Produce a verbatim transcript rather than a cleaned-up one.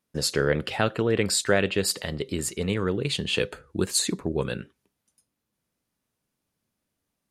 Sinister and calculating strategist and is in a relationship with Superwoman.